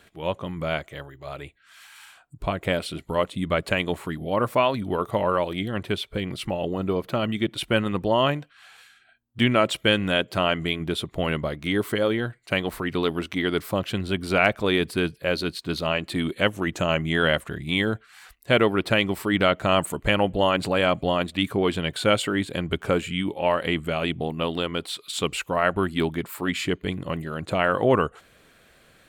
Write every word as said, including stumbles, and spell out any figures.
Welcome back, everybody. The podcast is brought to you by Tangle Free Waterfowl. You work hard all year anticipating the small window of time you get to spend in the blind. Do not spend that time being disappointed by gear failure. Tangle Free delivers gear that functions exactly as it's designed to every time, year after year. Head over to tangle free dot com for panel blinds, layout blinds, decoys, and accessories. And because you are a valuable No Limits subscriber, you'll get free shipping on your entire order.